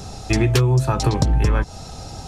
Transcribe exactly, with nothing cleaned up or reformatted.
විවිධ වූ සතුන් ඒ